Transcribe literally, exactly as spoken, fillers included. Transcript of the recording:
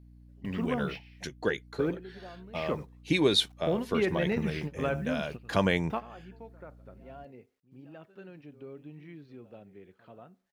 winner, great curler. Um, he was uh, first Mike in, the, in uh, coming.